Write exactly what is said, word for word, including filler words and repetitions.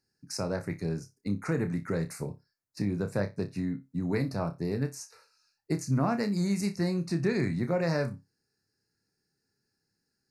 South Africa is incredibly grateful to the fact that you you went out there. And it's it's not an easy thing to do. You got to have